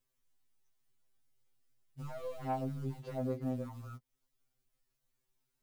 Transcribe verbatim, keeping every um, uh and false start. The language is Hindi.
मैं देखने जाऊंगा।